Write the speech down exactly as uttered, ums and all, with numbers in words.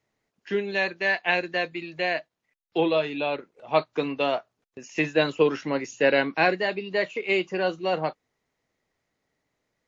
günlerde Ərdəbildə olaylar haqqında sizdən soruşmaq istərəm. Ərdəbildəki etirazlar haqqında